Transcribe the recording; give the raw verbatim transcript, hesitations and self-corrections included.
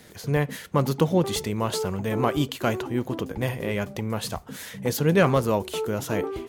ですね、まあ、ずっと放置していましたので、まあ、いい機会ということでね、えー、やってみました。えー、それではまずはお聞きください。